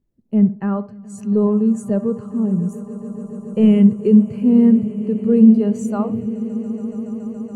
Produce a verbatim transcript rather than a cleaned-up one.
and out slowly several times, and intend to bring yourself